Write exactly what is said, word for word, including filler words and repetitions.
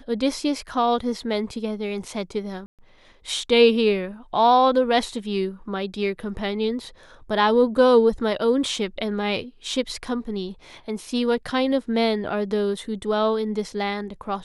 Odysseus called his men together and said to them, "Stay here, all the rest of you, my dear companions, but I will go with my own ship and my ship's company and see what kind of men are those who dwell in this land across